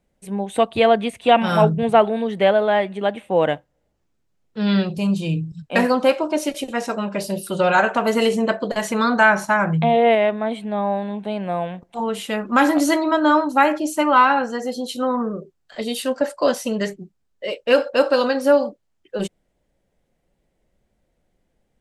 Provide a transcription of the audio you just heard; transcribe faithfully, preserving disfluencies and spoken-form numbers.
mesmo, só que ela disse que a- Ah, alguns alunos dela ela é de lá de fora. hum, entendi. É, Perguntei porque se tivesse alguma questão de fuso horário, talvez eles ainda pudessem mandar, sabe? é, mas não, não tem não. Poxa, mas não desanima não, vai que, sei lá, às vezes a gente não, a gente nunca ficou assim, desse- eu, eu pelo menos eu